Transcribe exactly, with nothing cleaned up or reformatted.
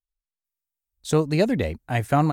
So the other day, I found